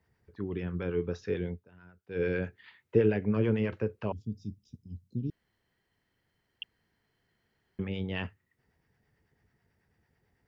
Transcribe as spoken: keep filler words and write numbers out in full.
úriemberről beszélünk, tehát ö, tényleg nagyon értette a focit akkori ménye.